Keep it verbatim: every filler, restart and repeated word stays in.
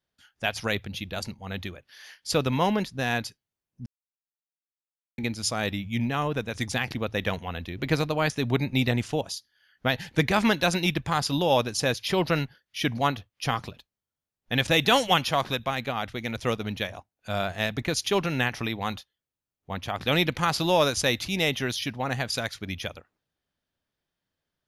That's rape, and she doesn't want to do it. So the moment that in society, you know that that's exactly what they don't want to do, because otherwise they wouldn't need any force, right? The government doesn't need to pass a law that says children should want chocolate. And if they don't want chocolate, by God, we're going to throw them in jail, uh, because children naturally want want chocolate. They don't need to pass a law that say teenagers should want to have sex with each other.